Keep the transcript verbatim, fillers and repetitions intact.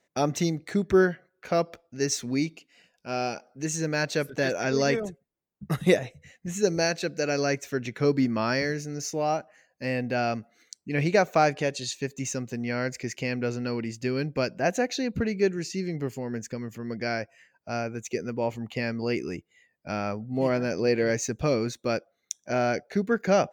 I'm Team Cooper Kupp this week. Uh, this is a matchup that I liked. Yeah, this is a matchup that I liked for Jakobi Meyers in the slot. And, um, you know, he got five catches, fifty-something yards because Cam doesn't know what he's doing. But that's actually a pretty good receiving performance coming from a guy uh, that's getting the ball from Cam lately. Uh, more on that later, I suppose. But uh, Cooper Kupp,